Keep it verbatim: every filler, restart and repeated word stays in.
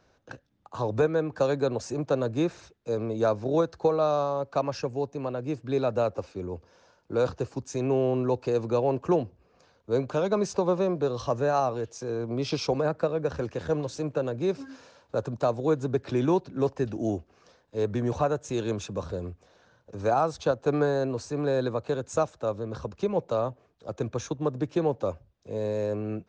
הרבה מהם כרגע נושאים את הנגיף, הם יעברו את כל כמה שבועות עם הנגיף בלי לדעת אפילו. לא יחטפו צינון, לא כאב גרון, כלום. והם כרגע מסתובבים ברחבי הארץ. מי ששומע כרגע, חלקכם נושאים את הנגיף, ואתם תעברו את זה בכלילות, לא תדעו. במיוחד הצעירים שבכם. ואז כשאתם נוסעים לבקר את סבתא ומחבקים אותה, אתם פשוט מדביקים אותה.